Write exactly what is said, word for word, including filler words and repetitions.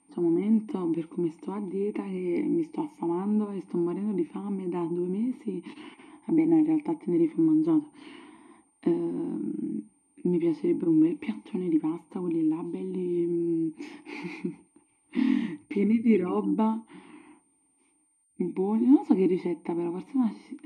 questo momento, per come sto a dieta, che mi sto affamando e sto morendo di fame da due mesi, vabbè no, in realtà a Tenerife ho mangiato, ehm, mi piacerebbe un bel piattone di pasta, quelli là belli mm, pieni di roba, buoni, non so che ricetta però, forse una,